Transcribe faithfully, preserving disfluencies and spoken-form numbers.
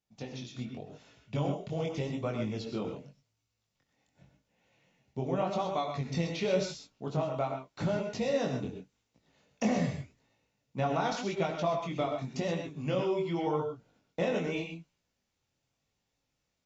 Contentious people. Don't point to anybody in this building. But we're not talking about contentious. We're talking about contend. Now, last week I talked to you about contend. Know your enemy.